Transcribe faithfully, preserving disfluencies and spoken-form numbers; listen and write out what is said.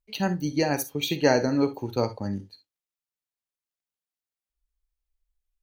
کم دیگه از پشت گردن را کوتاه کنید.